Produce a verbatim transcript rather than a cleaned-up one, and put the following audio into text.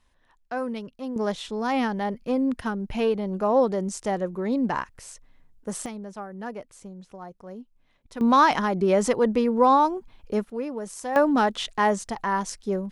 owning English land and income paid in gold instead of greenbacks, the same as our nugget seems likely. To my ideas, it would be wrong if we was so much as to ask you